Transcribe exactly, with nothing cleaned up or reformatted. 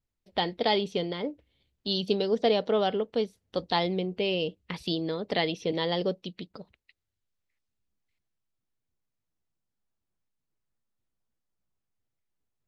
tan tradicional y sí me gustaría probarlo pues totalmente así, ¿no? Tradicional, algo típico.